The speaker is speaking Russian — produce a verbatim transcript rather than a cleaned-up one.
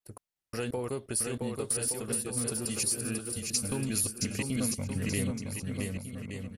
Такой посредник представляет статистический безопасность неприемлемым.